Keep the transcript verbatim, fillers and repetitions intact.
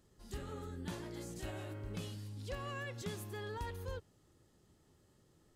Do not disturb me, you're just delightful.